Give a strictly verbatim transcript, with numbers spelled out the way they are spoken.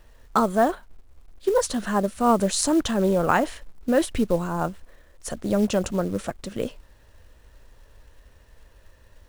Other? You must have had a father some time in your life. Most people have, said the young gentleman reflectively.